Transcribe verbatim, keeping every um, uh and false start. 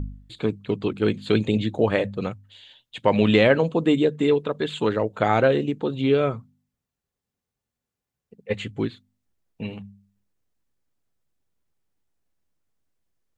que eu, que eu, tô- que eu- se eu entendi correto, né? Tipo, a mulher não poderia ter outra pessoa, já o cara, ele podia. É tipo isso. Hum.